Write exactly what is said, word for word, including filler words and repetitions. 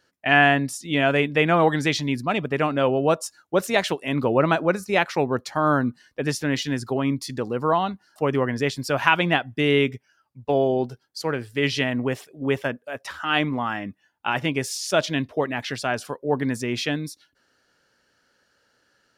And, you know, they they know an organization needs money, but they don't know, well, what's what's the actual end goal? What am I, what is the actual return that this donation is going to deliver on for the organization? So having that big, bold sort of vision with with a, a timeline, I think is such an important exercise for organizations.